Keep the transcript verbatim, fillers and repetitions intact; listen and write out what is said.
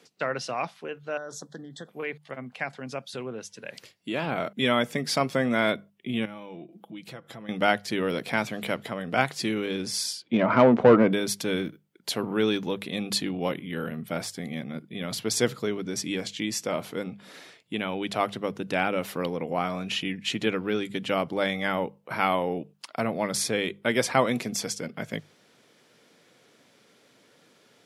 start us off with uh, something you took away from Catherine's episode with us today. Yeah. You know, I think something that, you know, we kept coming back to, or that Catherine kept coming back to, is, you know, how important it is to to really look into what you're investing in, you know, specifically with this E S G stuff. And, you know, we talked about the data for a little while, and she she did a really good job laying out how, I don't want to say, I guess how inconsistent, I think,